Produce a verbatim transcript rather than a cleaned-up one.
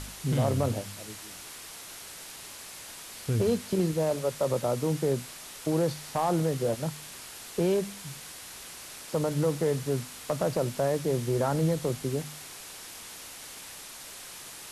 Normal है सारी चीज। एक चीज मैं अलबत्ता बता दूं कि पूरे साल में जो है ना, एक समझ लो कि जो पता चलता है कि वीरानियत होती है